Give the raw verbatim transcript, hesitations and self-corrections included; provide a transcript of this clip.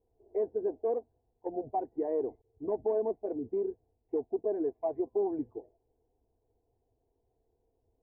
este sector como un parqueadero. No podemos permitir que ocupen el espacio público.